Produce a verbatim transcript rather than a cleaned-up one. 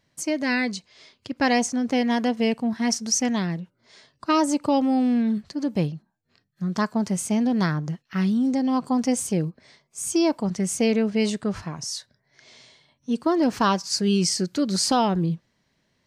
ansiedade, que parece não ter nada a ver com o resto do cenário. Quase como um, tudo bem, não está acontecendo nada, ainda não aconteceu. Se acontecer, eu vejo o que eu faço. E quando eu faço isso, tudo some?